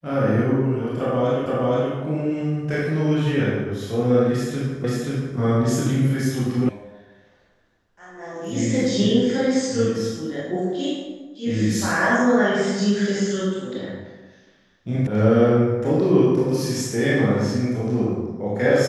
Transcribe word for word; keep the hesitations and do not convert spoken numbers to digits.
Ah, eu, eu trabalho, eu trabalho com tecnologia. Eu sou analista, analista, analista de infraestrutura. Analista de E isso, infraestrutura. O que que isso. faz um analista de infraestrutura? Então, todo todo sistema, assim, todo qualquer